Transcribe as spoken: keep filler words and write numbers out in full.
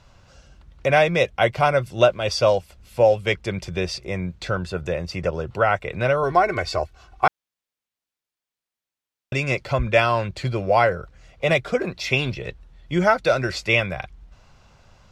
And I admit, I kind of let myself fall victim to this in terms of the N C double A bracket. And then I reminded myself, I'm letting it come down to the wire. And I couldn't change it. You have to understand that.